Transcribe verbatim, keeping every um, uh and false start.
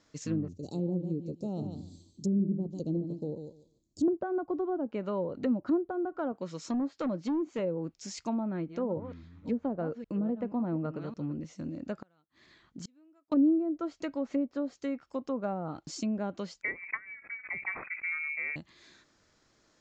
するんですけど、うん、I love you とか、Don't give up とか、なんかこう簡単な言葉だけど、でも簡単だからこそその人の人生を映し込まないと良さが生まれてこない音楽だと思うんですよね。だから自分がこう人間としてこう成長していくことがシンガーとして